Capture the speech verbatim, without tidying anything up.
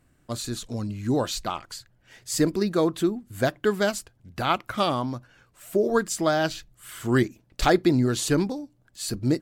on your stocks. Simply go to vectorvest.com forward slash free. Type in your symbol, submit